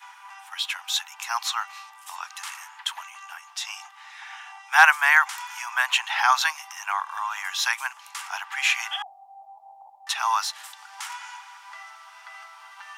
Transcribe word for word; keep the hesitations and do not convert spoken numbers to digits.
first-term city councilor, elected in twenty nineteen. Madam Mayor, you mentioned housing in our earlier segment. I'd appreciate it. Tell us